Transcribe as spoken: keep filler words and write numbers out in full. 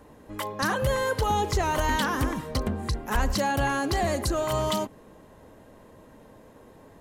Anebo chara, achara neto.